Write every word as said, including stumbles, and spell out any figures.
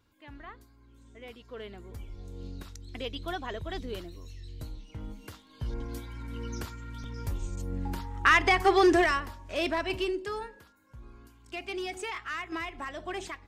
আমরা রেডি করে নেব, রেডি করে ভালো করে ধুয়ে নেব। আর দেখো বন্ধুরা, এইভাবে কিন্তু কেটে নিয়েছে। আর মায়ের ভালো করে শাক